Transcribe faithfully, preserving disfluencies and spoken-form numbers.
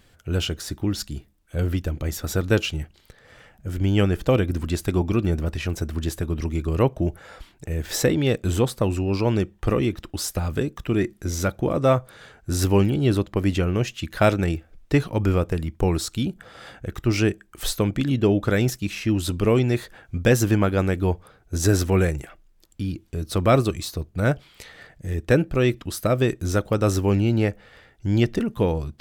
Leszek Sykulski. Witam Państwa serdecznie. W miniony wtorek, dwudziestego grudnia dwa tysiące dwudziestego drugiego roku, w Sejmie został złożony projekt ustawy, który zakłada zwolnienie z odpowiedzialności karnej tych obywateli Polski, którzy wstąpili do ukraińskich sił zbrojnych bez wymaganego zezwolenia. I co bardzo istotne, ten projekt ustawy zakłada zwolnienie nie tylko